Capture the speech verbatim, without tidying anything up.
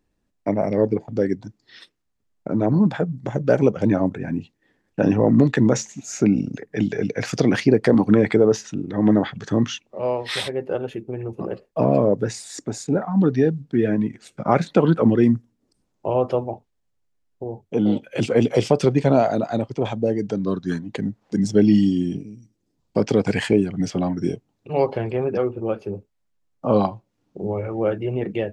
انا انا برضه بحبها جدا. انا عموما بحب بحب اغلب اغاني عمرو يعني. يعني هو ممكن بس ال- ال- ال- الفتره الاخيره كام اغنيه كده بس اللي هم انا ما حبيتهمش. اه، في حاجات قلشت منه في الاخر. اه بس بس لا عمرو دياب يعني. عارف انت اغنيه قمرين؟ اه طبعا. هو ال- ال- ال- الفتره دي كان انا انا كنت بحبها جدا برضه يعني. كانت بالنسبه لي فتره تاريخيه بالنسبه لعمرو دياب. هو كان جامد قوي في الوقت ده. اه و- واديني رجعت.